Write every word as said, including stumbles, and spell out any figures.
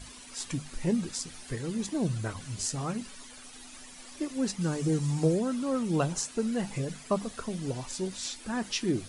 Stupendous affair was no mountainside. It was neither more nor less than the head of a colossal statue.